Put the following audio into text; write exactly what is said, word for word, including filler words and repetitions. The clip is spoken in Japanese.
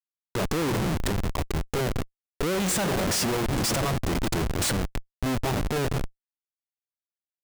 がどういうふうに言っているのかというと、同意された仕様に従っているということを